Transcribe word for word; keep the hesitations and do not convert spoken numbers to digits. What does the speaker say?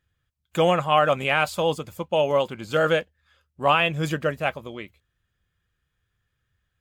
going hard on the assholes of the football world who deserve it. Ryan, who's your dirty tackle of the week?